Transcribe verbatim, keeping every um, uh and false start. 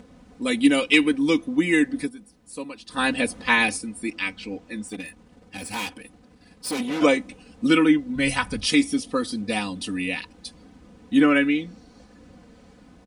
Like, you know, it would look weird because it's so much time has passed since the actual incident has happened. So you, like, literally may have to chase this person down to react. You know what I mean?